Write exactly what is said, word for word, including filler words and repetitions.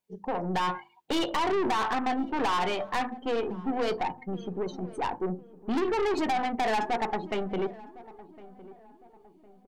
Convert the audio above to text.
seconda e arriva a manipolare anche due tecnici, due scienziati. Li convince ad aumentare la sua capacità intellettuale